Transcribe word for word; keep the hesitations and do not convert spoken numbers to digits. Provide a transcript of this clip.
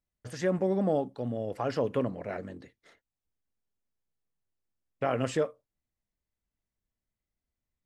Esto sería un poco como, como falso autónomo, realmente. Claro, no sé.